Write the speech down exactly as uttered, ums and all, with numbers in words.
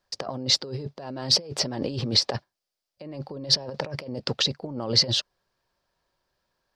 onnistui hyppäämään seitsemän ihmistä, ennen kuin ne saivat rakennetuksi kunnollisen